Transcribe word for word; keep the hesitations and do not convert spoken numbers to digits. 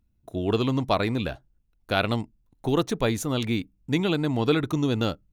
കൂടുതലൊന്നും പറയുന്നില്ല, കാരണം കുറച്ച് പൈസ നൽകി നിങ്ങൾ എന്നെ മുതലെടുക്കുന്നുവെന്ന്